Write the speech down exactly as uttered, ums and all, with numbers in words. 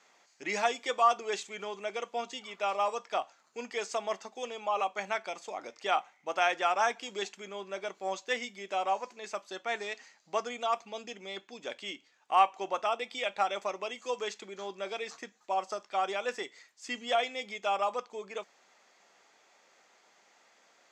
रिहाई के बाद वेस्ट विनोद नगर पहुंची गीता रावत का उनके समर्थकों ने माला पहनाकर स्वागत किया। बताया जा रहा है कि वेस्ट विनोद नगर पहुंचते ही गीता रावत ने सबसे पहले बद्रीनाथ मंदिर में पूजा की। आपको बता दें कि अठारह फरवरी को वेस्ट विनोद नगर स्थित पार्षद कार्यालय से सीबीआई ने गीता रावत को गिरफ्तार